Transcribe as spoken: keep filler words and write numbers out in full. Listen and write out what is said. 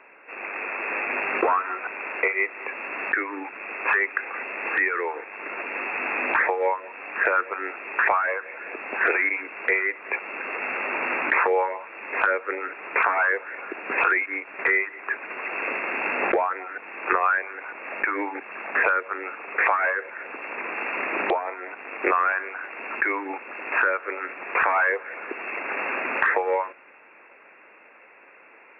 one eight two six zero four seven five three eight four seven five three eight one nine two seven five one nine two seven five four